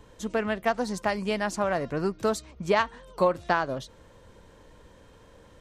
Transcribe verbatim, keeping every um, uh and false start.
Supermercados están llenas ahora de productos ya cortados.